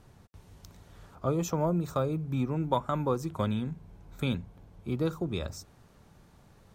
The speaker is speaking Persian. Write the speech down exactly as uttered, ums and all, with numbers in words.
آیا شما میخواهید بیرون با هم بازی کنیم؟ فین: ایده خوبی است.